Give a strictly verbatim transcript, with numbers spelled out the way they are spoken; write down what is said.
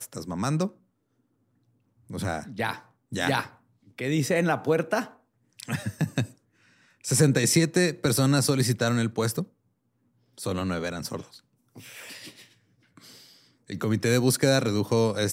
¿Estás mamando? O sea... Ya, ya. Ya. ¿Qué dice en la puerta? sesenta y siete personas solicitaron el puesto. Solo nueve eran sordos. El comité de búsqueda redujo